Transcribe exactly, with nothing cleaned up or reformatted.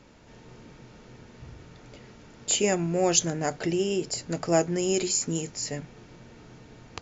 чем можно наклеить накладные ресницы